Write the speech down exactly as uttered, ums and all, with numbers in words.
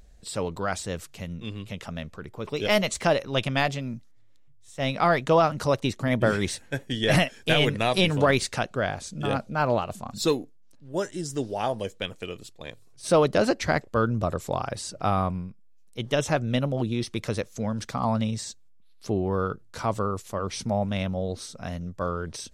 so aggressive can mm-hmm. can come in pretty quickly. Yeah. And it's cut. Like imagine saying, all right, go out and collect these cranberries yeah, that in, would not be in fun. Rice cut grass. Not, yeah. not a lot of fun. So what is the wildlife benefit of this plant? So it does attract bird and butterflies. Um, it does have minimal use because it forms colonies for cover for small mammals and birds.